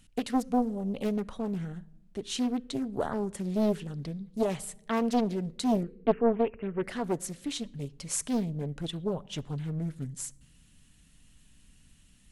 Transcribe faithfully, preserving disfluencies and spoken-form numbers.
It was borne in upon her that she would do well to leave London, yes, and England too, before Victor recovered sufficiently to scheme and put a watch upon her movements.